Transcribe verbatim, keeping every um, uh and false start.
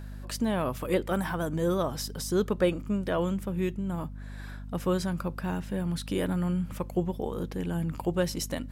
Voksne og forældrene har været med og, og siddet på bænken der uden for hytten og, og fået sig en kop kaffe, og måske er der nogen fra grupperådet eller en gruppeassistent.